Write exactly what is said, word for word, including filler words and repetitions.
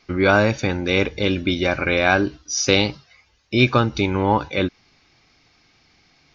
Volvió a defender el Villarreal C y continuó el